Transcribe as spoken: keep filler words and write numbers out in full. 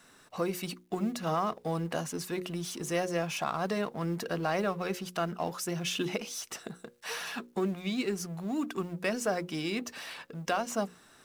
häufig unter und das ist wirklich sehr, sehr schade und, äh, leider häufig dann auch sehr schlecht. Und wie es gut und besser geht, das